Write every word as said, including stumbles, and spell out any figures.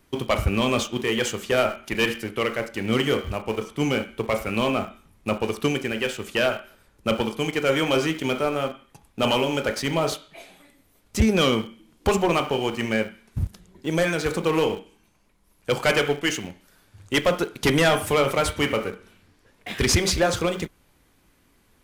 Ούτε Παρθενώνας, ούτε η Αγία Σοφιά, κυριαρχείται τώρα κάτι καινούριο, να αποδεχτούμε το Παρθενώνα, να αποδεχτούμε την Αγία Σοφιά, να αποδεχτούμε και τα δύο μαζί και μετά να, να μαλώνουμε μεταξύ μας. Τι είναι, πώς μπορώ να πω εγώ ότι είμαι, είμαι Έλληνας για αυτό το λόγο. Έχω κάτι από πίσω μου. Είπατε και μια φράση που είπατε. τρεις χιλιάδες πεντακόσια χρόνια και